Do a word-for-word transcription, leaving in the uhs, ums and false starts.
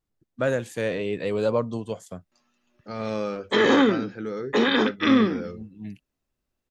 بدل فائد، ايوه ده برضو تحفه. اه تصدق فعلا حلو قوي، بحب الفيلم ده قوي.